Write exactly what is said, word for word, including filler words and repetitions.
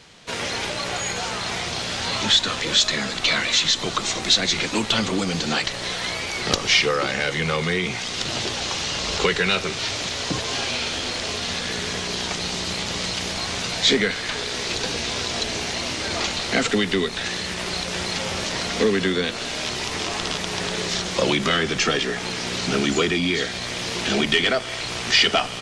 You stop your staring at Carrie. She's spoken for. Besides, you get no time for women tonight. Oh, sure I have. You know me. Quick or nothing. Seeger, after we do it, what do we do then? Well, we bury the treasure. And then we wait a year. And we dig it up and ship out.